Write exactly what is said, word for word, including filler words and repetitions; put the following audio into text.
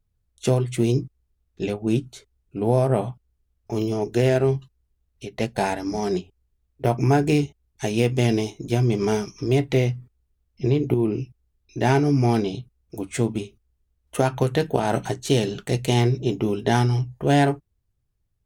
colcwiny, lewic, lworo onyo gero i te kare moni. Dok magi aye bene jami ma mitte ni dul dano moni gucubi. Cwako tekwaro acel keken i dul dano twero